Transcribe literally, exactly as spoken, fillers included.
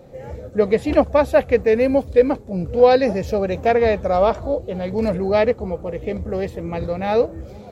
Lo que sí nos pasa es que tenemos temas puntuales de sobrecarga de trabajo en algunos lugares, como por ejemplo es en Maldonado,